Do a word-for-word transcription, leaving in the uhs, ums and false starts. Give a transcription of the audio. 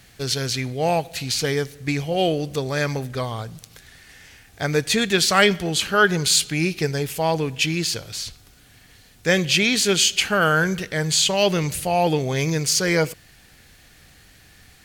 As, as he walked, he saith, Behold the Lamb of God. And the two disciples heard him speak, and they followed Jesus. Then Jesus turned and saw them following, and saith,